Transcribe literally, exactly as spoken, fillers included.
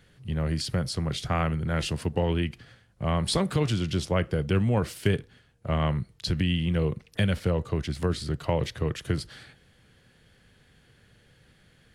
You know, he spent so much time in the National Football League. Um, some coaches are just like that. They're more fit um, to be, you know, N F L coaches versus a college coach because